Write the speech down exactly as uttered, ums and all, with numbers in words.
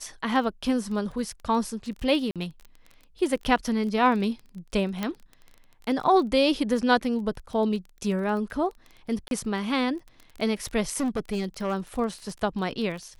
But I have a kinsman who is constantly plaguing me. He's a captain in the army, damn him, and all day he does nothing but call me dear uncle, and kiss my hand, and express sympathy until I'm forced to stop my ears.